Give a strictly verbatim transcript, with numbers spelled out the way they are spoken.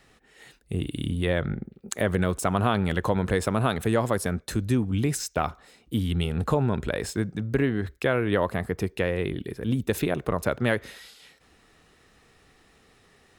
i, i eh, Evernote-sammanhang eller Commonplace-sammanhang. För jag har faktiskt en to-do-lista i min Commonplace. Det, det brukar jag kanske tycka är lite, lite fel på något sätt. Men jag,